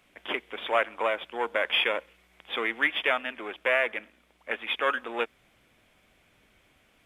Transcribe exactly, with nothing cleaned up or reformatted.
kick the sliding glass door back shut. So he reached down into his bag, and as he started to lift